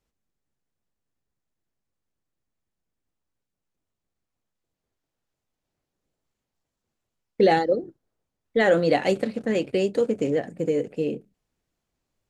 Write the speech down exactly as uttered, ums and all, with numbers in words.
Claro, claro, mira, hay tarjetas de crédito que te da, que te, que